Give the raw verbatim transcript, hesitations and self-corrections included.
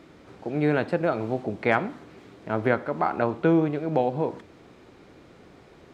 cũng như là chất lượng vô cùng kém. À, việc các bạn đầu tư những cái bộ hộp